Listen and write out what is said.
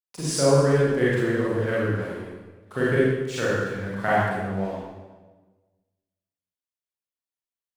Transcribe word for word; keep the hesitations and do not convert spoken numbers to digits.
to celebrate a victory over everybody, cricket chirped in a crack in the wall.